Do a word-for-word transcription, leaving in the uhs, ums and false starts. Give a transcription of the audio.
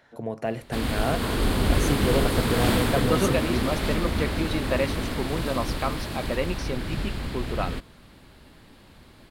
como tal estancada, així que, bueno, afortunadament... Els dos organismes tenen objectius i interessos comuns en els camps acadèmic, científic i cultural.